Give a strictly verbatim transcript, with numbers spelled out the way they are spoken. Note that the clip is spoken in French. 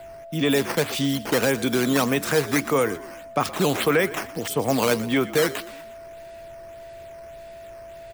Il élève sa fille qui rêve de devenir maîtresse d'école. Parti en Solec pour se rendre à la bibliothèque,